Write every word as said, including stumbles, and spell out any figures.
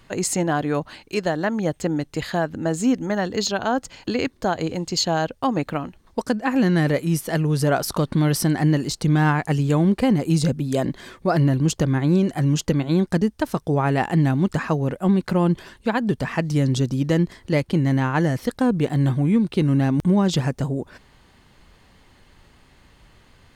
السيناريو إذا لم يتم اتخاذ مزيد من الإجراءات لإبطاء انتشار أوميكرون. وقد أعلن رئيس الوزراء سكوت موريسون أن الاجتماع اليوم كان إيجابيا، وأن المجتمعين المجتمعين قد اتفقوا على أن متحور أوميكرون يعد تحديا جديدا، لكننا على ثقة بأنه يمكننا مواجهته.